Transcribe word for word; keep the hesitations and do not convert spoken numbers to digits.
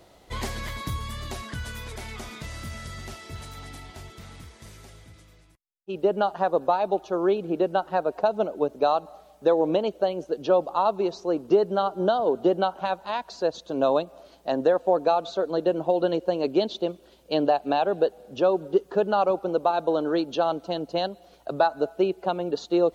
He did not have a Bible to read. He did not have a covenant with God. There were many things that Job obviously did not know, did not have access to knowing, and therefore God certainly didn't hold anything against him in that matter. But Job could not open the Bible and read John ten ten about the thief coming to steal,